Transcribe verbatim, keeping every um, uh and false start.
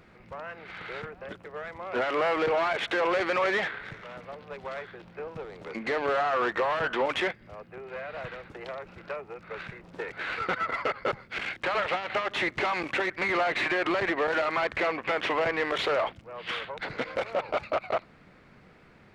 Fine, sir. Thank you very much. That lovely wife still living with you? My lovely wife is still living with me. Give her our regards, won't you? I'll do that. I don't see how she does it, but she's sick. Tell her if I thought she'd come treat me like she did Lady Bird, I might come to Pennsylvania myself. Well, we're hoping you will.